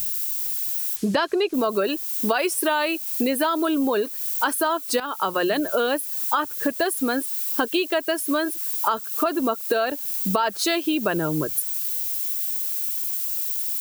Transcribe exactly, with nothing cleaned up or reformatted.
दक्कनिक मोगल वायसराय निजाम उल मुल्क असाफ जाह अवलन ٲس اتھ خٕطس منٛز حقیقتس منٛز اکھ خۄد مۄختار بادشٲہی بنٲومٕژ۔